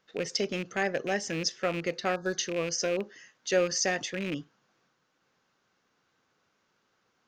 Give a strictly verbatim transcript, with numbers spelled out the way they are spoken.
was taking private lessons from guitar virtuoso Joe Satriani.